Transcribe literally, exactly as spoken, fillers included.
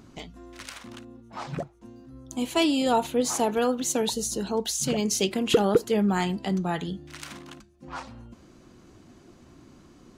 F I U offers several resources to help students take control of their mind and body.